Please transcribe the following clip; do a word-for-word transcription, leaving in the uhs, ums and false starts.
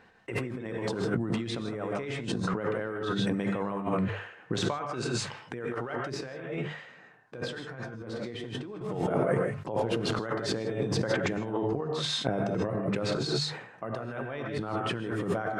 if we've been able to review some of the allocations and correct errors and make our own responses, they are correct to say that certain kinds of investigations do unfold that way. Paul Fisher was correct to say that Inspector General reports at the Department of Justice are done that way. There's an opportunity for back and